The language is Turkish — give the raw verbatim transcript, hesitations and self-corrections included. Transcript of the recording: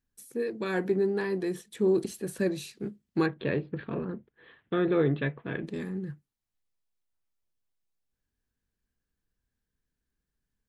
Barbie'nin neredeyse çoğu işte sarışın, makyajlı falan. Öyle oyuncaklardı yani.